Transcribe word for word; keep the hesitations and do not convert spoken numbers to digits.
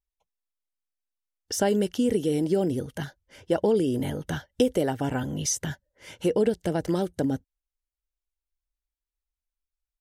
Saimme kirjeen Jonilta ja Oliinelta Etelävarangista. He odottavat malttamat